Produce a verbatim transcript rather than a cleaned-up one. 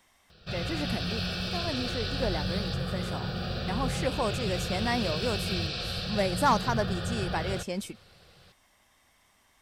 对，这是肯定。但问题是一个两个人已经分手，然后事后这个前男友又去伪造他的笔记，把这个钱取。